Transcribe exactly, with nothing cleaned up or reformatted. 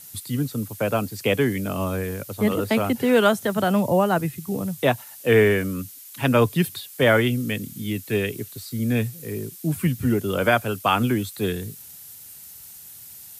Stevenson, forfatteren til Skatteøen og, øh, og sådan noget. Ja, det er rigtigt. Så, det er jo også derfor, der er nogle overlap i figurerne. Ja, øh, han var jo gift, Barry, men i et øh, efter sigende øh, ufuldbyrdet, og i hvert fald barnløst øh,